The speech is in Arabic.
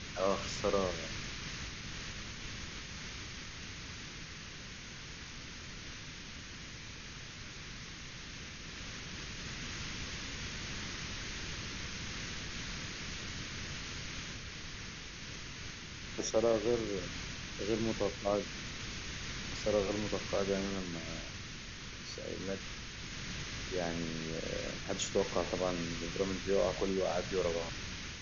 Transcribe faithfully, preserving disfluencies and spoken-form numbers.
اه خسارة. خسارة غير غير متوقعة. خسارة غير متوقعة دي، أنا لما لسه قايل لك يعني، آه، محدش يتوقع طبعا إن بيراميدز يقع كل الوقعات دي ورا بعض.